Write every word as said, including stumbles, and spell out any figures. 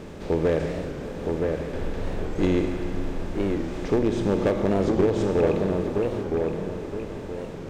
o veri, o veri. I, i čuli smo kako nas Gospod, nas Gospod